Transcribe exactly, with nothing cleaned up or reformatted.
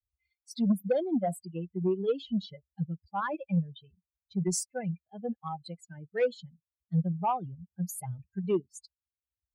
Students then investigate the relationship of applied energy to the strength of an object's vibration and the volume of sound produced.